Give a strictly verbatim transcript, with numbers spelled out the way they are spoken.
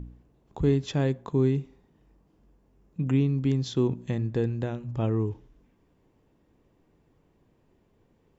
Ku Chai Kuih, Green Bean Soup and Dendeng Paru